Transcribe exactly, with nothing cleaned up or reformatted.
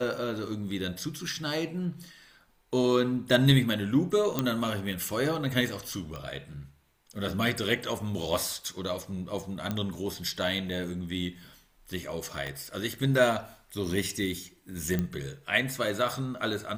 äh, also irgendwie dann zuzuschneiden. Und dann nehme ich meine Lupe und dann mache ich mir ein Feuer und dann kann ich es auch zubereiten. Und das mache ich direkt auf dem Rost oder auf einem, auf einem anderen großen Stein, der irgendwie sich aufheizt. Also ich bin da so richtig simpel. Ein, zwei Sachen, alles andere